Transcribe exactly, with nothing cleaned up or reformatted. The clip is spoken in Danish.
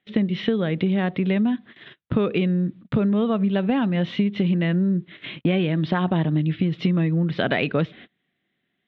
fuldstændig sidder i det her dilemma på en, på en måde, hvor vi lader være med at sige til hinanden, ja, jamen, så arbejder man jo firs timer i ugen, så er der ikke også